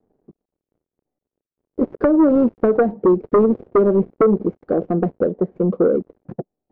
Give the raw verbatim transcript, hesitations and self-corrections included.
Ysgolheictod wledig, brifysgol a ddisgybl ysgol Llanbedr, Dyffryn Clwyd.